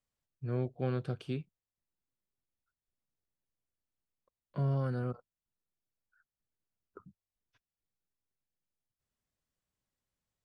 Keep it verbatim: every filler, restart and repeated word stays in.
農耕の滝。ああー、なるほど。